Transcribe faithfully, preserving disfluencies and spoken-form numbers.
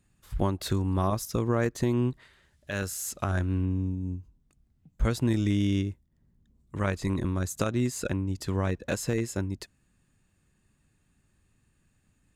want to master writing, as I'm personally writing in my studies. I need to write essays. I need to